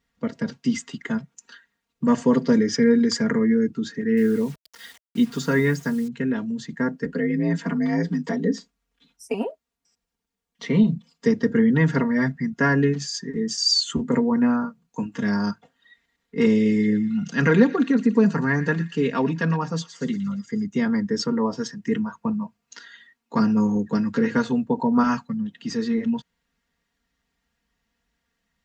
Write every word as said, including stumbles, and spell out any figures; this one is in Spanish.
parte artística, va a fortalecer el desarrollo de tu cerebro. ¿Y tú sabías también que la música te previene de enfermedades mentales? ¿Sí? Sí, te, te previene de enfermedades mentales, es súper buena contra... Eh, en realidad cualquier tipo de enfermedad mental que ahorita no vas a sufrir, ¿no? Definitivamente, eso lo vas a sentir más cuando, cuando, cuando crezcas un poco más, cuando quizás lleguemos